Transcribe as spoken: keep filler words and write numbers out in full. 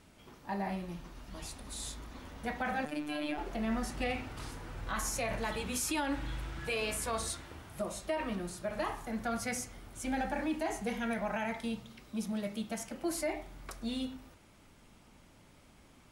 a la N más dos. De acuerdo al criterio, tenemos que hacer la división de esos dos términos, ¿verdad? Entonces, si me lo permites, déjame borrar aquí mis muletitas que puse y